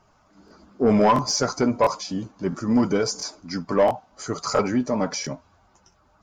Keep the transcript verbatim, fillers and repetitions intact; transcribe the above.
Au moins certaines parties, les plus modestes, du plan furent traduites en actions.